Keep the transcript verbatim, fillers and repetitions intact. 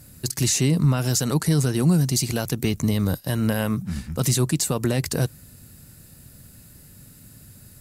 het cliché, maar er zijn ook heel veel jongeren die zich laten beetnemen. En um, mm-hmm. dat is ook iets wat blijkt uit